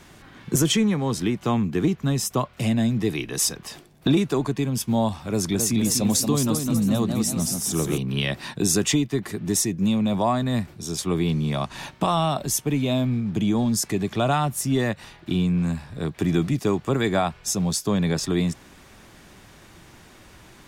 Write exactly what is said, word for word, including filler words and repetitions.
Začenjamo z letom devetnajststo enaindevetdeset. Leto, v katerem smo razglasili samostojnost in neodvisnost Slovenije, začetek desetdnevne vojne za Slovenijo, pa sprejem Brionske deklaracije in pridobitev prvega samostojnega slovenskega.